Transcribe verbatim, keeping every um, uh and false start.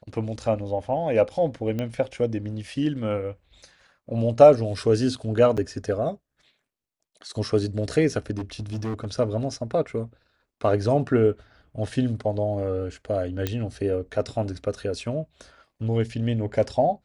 On peut montrer à nos enfants. Et après, on pourrait même faire, tu vois, des mini-films euh, au montage où on choisit ce qu'on garde, et cetera. Ce qu'on choisit de montrer, et ça fait des petites vidéos comme ça vraiment sympa, tu vois. Par exemple, euh, on filme pendant, euh, je sais pas, imagine, on fait euh, quatre ans d'expatriation. On aurait filmé nos quatre ans.